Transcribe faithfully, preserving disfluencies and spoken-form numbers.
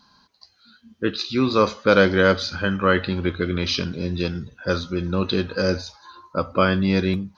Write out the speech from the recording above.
Its use of Paragraph's handwriting recognition engine has been noted as a pioneering